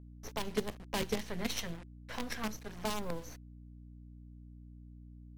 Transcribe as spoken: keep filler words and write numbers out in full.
by, de by definition, contrasted vowels.